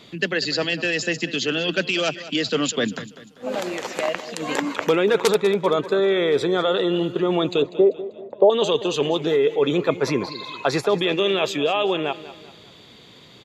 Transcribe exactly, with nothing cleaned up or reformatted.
precisamente de esta institución educativa, y esto nos cuenta. Bueno, hay una cosa que es importante señalar en un primer momento, es que todos nosotros somos de origen campesino, así estamos viviendo en la ciudad o en la